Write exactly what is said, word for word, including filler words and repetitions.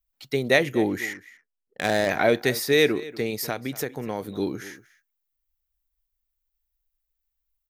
que tem dez gols. É, aí o terceiro tem Sabitzer com nove gols.